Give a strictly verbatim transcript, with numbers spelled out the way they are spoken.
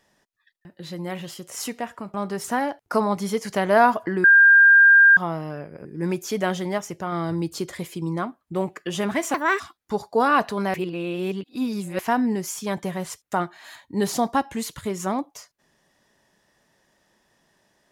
Génial, je suis super contente de ça. Comme on disait tout à l'heure, le Heu, le métier d'ingénieur, c'est pas un métier très féminin. Donc j'aimerais savoir pourquoi, à ton avis, les les femmes ne s'y intéressent enfin, ne sont pas plus présentes?